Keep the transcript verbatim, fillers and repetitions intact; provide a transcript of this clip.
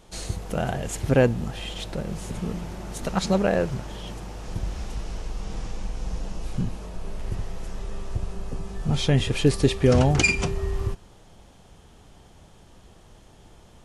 To jest wredność, to jest straszna wredność. Hm. Na szczęście wszyscy śpią.